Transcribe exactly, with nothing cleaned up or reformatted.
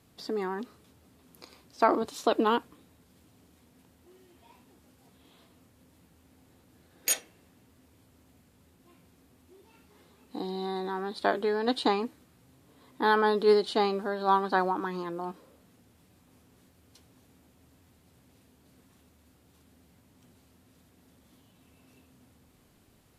some yarn. Start with a slip knot. And I'm going to start doing a chain. And I'm going to do the chain for as long as I want my handle.